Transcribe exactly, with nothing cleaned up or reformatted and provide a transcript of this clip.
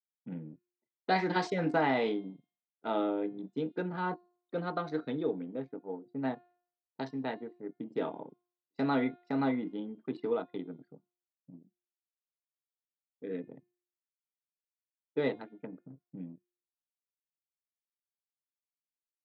嗯，但是他现在，呃，已经跟他跟他当时很有名的时候，现在他现在就是比较相当于相当于已经退休了，可以这么说。嗯，对对对，对，他是政客，嗯，